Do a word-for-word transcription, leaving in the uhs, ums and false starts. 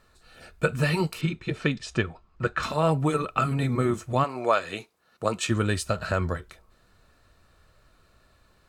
But then keep your feet still. The car will only move one way once you release that handbrake.